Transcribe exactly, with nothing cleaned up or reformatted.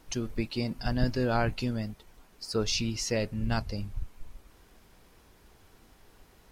to begin another argument, so she said nothing.